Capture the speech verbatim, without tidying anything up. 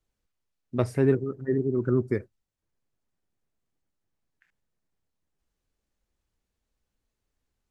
بس هي دي هي دي اللي كنت بكلمك فيها.